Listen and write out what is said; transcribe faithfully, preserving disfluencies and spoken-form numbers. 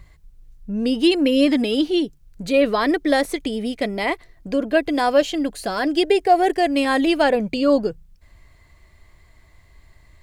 मिगी मेद नेईं ही जे वन प्लस टीवी कन्नै दुर्घटनावश नुकसान गी बी कवर करने आह्‌ली वारंटी होग।